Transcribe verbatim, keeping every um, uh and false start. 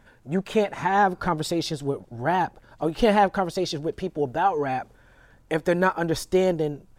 You can't have conversations with rap, or you can't have conversations with people about rap if they're not understanding